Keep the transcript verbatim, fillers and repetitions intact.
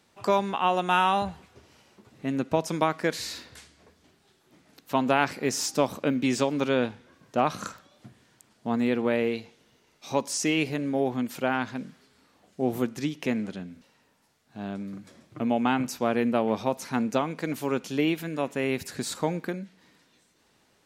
Welkom allemaal in de Pottenbakker. Vandaag is toch een bijzondere dag, wanneer wij God zegen mogen vragen over drie kinderen. Um, een moment waarin dat we God gaan danken voor het leven dat Hij heeft geschonken.